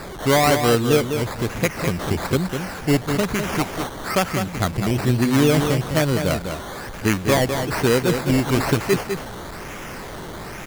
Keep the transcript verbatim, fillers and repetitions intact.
driver alertness detection system with twenty-six trucking companies in the U S and Canada. The badge service uses sophisticated